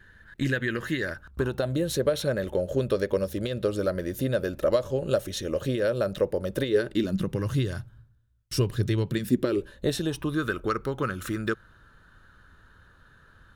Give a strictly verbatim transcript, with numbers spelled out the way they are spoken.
y la biología, pero también se basa en el conjunto de conocimientos de la medicina del trabajo, la fisiología, la antropometría y la antropología. Su objetivo principal es el estudio del cuerpo con el fin de